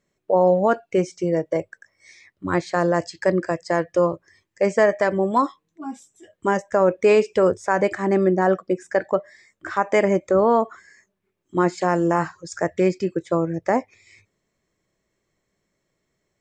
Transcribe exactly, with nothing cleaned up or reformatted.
बहुत टेस्टी रहता है माशाल्लाह। चिकन का अचार तो कैसा रहता है मोमो? मस्त मस्त। और टेस्ट हो, सादे खाने में दाल को मिक्स कर को खाते रहे तो माशाल्लाह उसका टेस्ट ही कुछ और रहता है।